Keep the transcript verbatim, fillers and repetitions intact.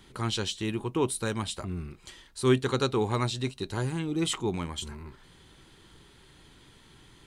感謝していることを伝えました、うん、そういった方とお話できて大変嬉しく思いました、うん